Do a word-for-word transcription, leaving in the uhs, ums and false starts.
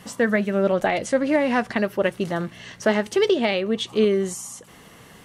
Just their regular little diet. So over here I have kind of what I feed them. So I have Timothy hay, which is